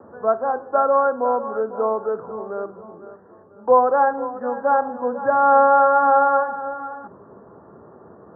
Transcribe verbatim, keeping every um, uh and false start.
فقط برای ما رضا بخونم. با رنج و غم گذشت